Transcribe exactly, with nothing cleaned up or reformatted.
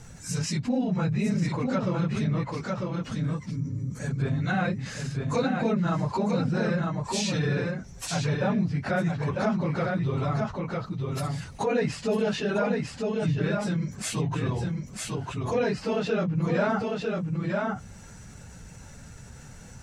זה סיפור מדהים מכל כך הרבה בחינות, כל כך הרבה בחינות בעיניי. קודם כל מהמקום הזה, שהגדה מוזיקלית כל כך כל כך גדולה, כל כך גדולה. כל ההיסטוריה שלה, כל ההיסטוריה היא בעצם פולקלור. כל ההיסטוריה שלה בנויה, ההיסטוריה שלה בנויה